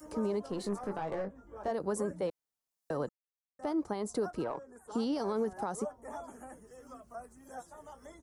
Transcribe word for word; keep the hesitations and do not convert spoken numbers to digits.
communications provider that it wasn't their ability. Ben plans to appeal. He, along with prosecutors,